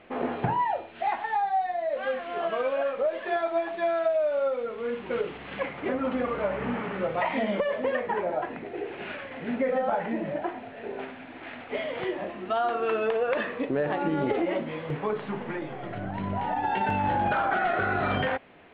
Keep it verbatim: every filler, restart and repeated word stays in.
Betul, betul, betul. Ini lebih apa? Ini lebih apa? Ini lebih apa? Ini kita bagi. Bravo. Merci. Il faut souffler.